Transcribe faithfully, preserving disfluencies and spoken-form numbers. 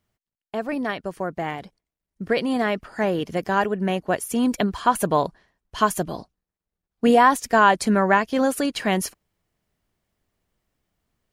Every night before bed, Brittany and I prayed that God would make what seemed impossible possible. We asked God to miraculously transform